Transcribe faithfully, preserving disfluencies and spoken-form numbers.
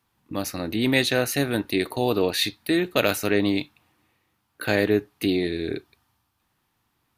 まあその D メジャーセブンっていうコードを知ってるからそれに変えるっていう